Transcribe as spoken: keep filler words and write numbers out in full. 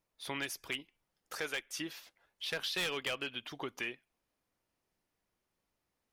Son esprit, très actif, cherchait et regardait de tous côtés.